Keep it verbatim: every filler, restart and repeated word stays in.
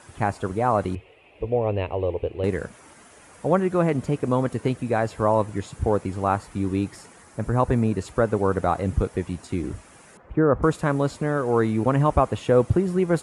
cast a reality, but more on that a little bit later. I wanted to go ahead and take a moment to thank you guys for all of your support these last few weeks, and for helping me to spread the word about Input fifty-two. If you're a first-time listener or you want to help out the show, please leave us